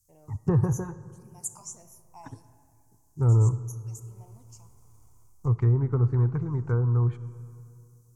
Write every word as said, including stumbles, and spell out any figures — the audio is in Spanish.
pero las cosas ahí no, no. se subestiman mucho. Ok, mi conocimiento es limitado en Notion.